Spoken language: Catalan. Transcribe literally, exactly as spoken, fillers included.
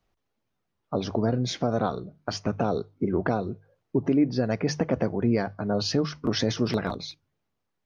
Els governs federal, estatal i local utilitzen aquesta categoria en els seus processos legals.